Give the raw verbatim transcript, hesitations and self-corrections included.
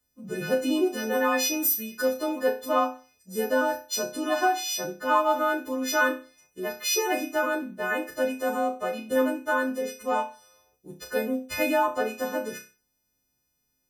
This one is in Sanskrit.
बृहतीं धनराशिं स्वीकर्तुं गत्वा यदा चतुरः शङ्कावहान् पुरुषान् लक्ष्यरहितान् बैङ्क् परितः परिभ्रमन्तान् दृष्ट्वा उत्कण्ठया परितः